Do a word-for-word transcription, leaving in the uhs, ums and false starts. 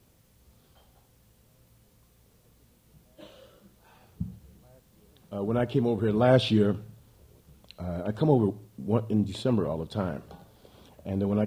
Uh, when I came over here last year, uh, I come over one, in December all the time. And then when I